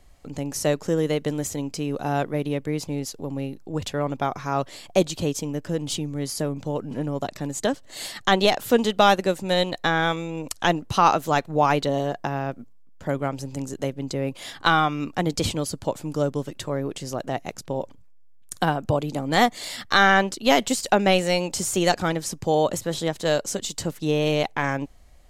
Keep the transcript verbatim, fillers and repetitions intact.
and things. So clearly they've been listening to uh, Radio Brews News when we witter on about how educating the consumer is so important and all that kind of stuff. And yet funded by the government um, and part of like wider uh, programs and things that they've been doing. Um, and additional support from Global Victoria, which is like their export Uh, body down there. And yeah, just amazing to see that kind of support, especially after such a tough year. And